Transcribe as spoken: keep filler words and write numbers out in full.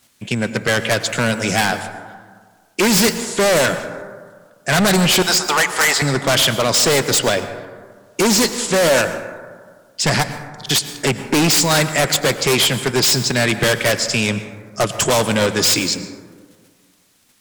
that the Bearcats currently have. Is it fair, and I'm not even sure this is the right phrasing of the question, but I'll say it this way. Is it fair to have just a baseline expectation for this Cincinnati Bearcats team of twelve and oh this season?